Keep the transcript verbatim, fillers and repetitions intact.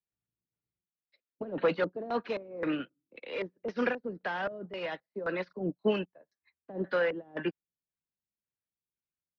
Bueno, pues yo creo que mm, es, es un resultado de acciones conjuntas, tanto de la